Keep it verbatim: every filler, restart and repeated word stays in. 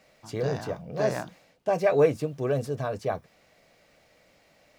节目讲，那大家我已经不认识他的价格。